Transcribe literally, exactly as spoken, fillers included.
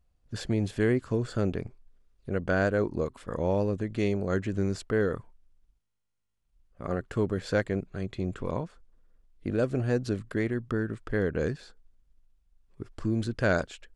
This means very close hunting and a bad outlook for all other game larger than the sparrow. On October second, nineteen twelve, eleven heads of greater bird of paradise, with plumes attached,